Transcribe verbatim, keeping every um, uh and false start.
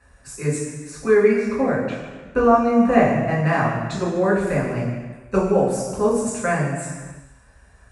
This is Squirrel's court, belonging then and now to the Ward family, the wolf's closest friends.